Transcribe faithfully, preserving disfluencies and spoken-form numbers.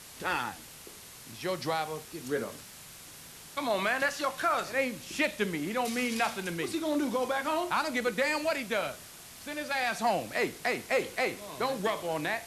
Time. He's your driver. Get rid of him. Come on, man. That's your cousin. It ain't shit to me. He don't mean nothing to me. What's he gonna do, go back home? I don't give a damn what he does. Send his ass home. Hey, hey, hey, hey. On, don't man. rub on that.